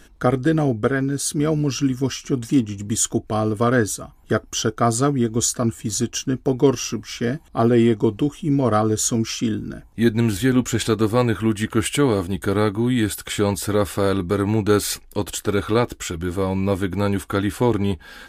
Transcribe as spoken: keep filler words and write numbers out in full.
Kardynał Brenes miał możliwość odwiedzić biskupa Alvareza. Jak przekazał, jego stan fizyczny pogorszył się, ale jego duch i morale są silne. Jednym z wielu prześladowanych ludzi Kościoła w Nikaragui jest ksiądz Rafael Bermudez. Od czterech lat przebywa on na wygnaniu w Kalifornii.